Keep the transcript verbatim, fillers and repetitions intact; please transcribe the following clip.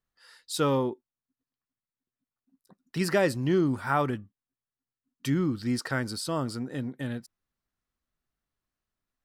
So these guys knew how to do these kinds of songs, and and, and it's